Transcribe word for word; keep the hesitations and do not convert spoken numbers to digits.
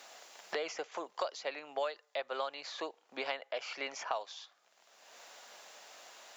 There is a food court selling boiled abalone soup behind Ashlyn's house.